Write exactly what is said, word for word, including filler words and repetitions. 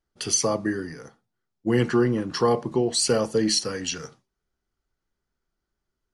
to Siberia, wintering in tropical Southeast Asia.